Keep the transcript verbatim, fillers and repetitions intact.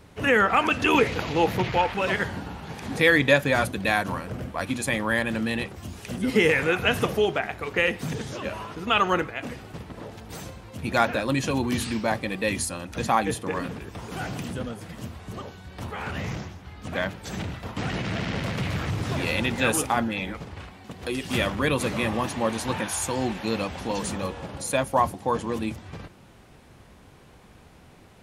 There, I'm gonna do it. A little football player. Terry definitely has the dad run. Like, he just ain't ran in a minute. Yeah, that's the fullback, okay? Yeah. It's not a running back. He got that. Let me show what we used to do back in the day, son. That's how I used to run. Okay. Yeah, and it just, I mean, yeah, Riddles, again, once more, just looking so good up close. You know, Sephiroth, of course, really